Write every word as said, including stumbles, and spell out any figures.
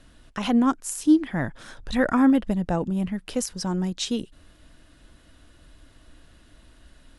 I had not seen her, but her arm had been about me and her kiss was on my cheek.